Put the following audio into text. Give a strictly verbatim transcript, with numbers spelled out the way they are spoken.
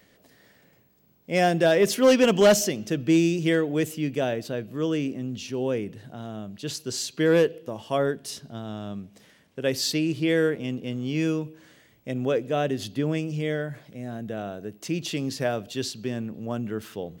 And uh, it's really been a blessing to be here with you guys. I've really enjoyed um, just the spirit, the heart um, that I see here in, in you and what God is doing here. And uh, the teachings have just been wonderful.